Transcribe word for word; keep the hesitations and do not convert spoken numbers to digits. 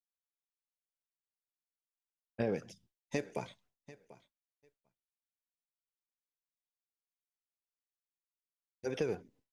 Evet. Hep var. Hep var. Hep var. Tabii tabii.